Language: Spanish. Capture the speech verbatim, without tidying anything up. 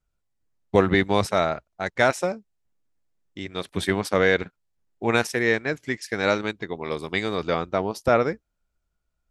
Volvimos a, a casa y nos pusimos a ver una serie de Netflix. Generalmente, como los domingos nos levantamos tarde,